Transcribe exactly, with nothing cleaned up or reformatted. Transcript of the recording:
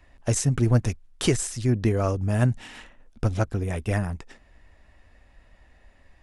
I simply want to kiss you, dear old man, but luckily I can't.